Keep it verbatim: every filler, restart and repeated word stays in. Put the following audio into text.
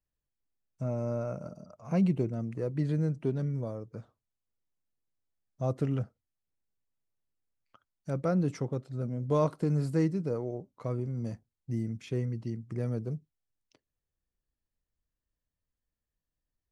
Ee, hangi dönemdi ya? Birinin dönemi vardı. Hatırlı. Ya ben de çok hatırlamıyorum. Bu Akdeniz'deydi de o kavim mi diyeyim, şey mi diyeyim bilemedim.